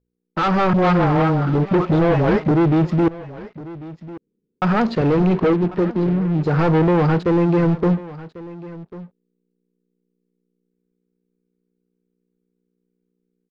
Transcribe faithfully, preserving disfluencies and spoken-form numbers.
हाँ हाँ हाँ हाँ हाँ, बिल्कुल फ्री है भाई, पूरी बीच भी हाँ हाँ चलेंगे, कोई दिक्कत नहीं है, जहाँ बोलो वहाँ चलेंगे हमको वहाँ चलेंगे हमको